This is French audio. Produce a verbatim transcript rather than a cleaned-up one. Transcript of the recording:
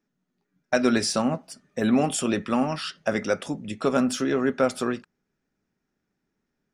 Adolescente, elle monte sur les planches avec la troupe du Coventry Repertory.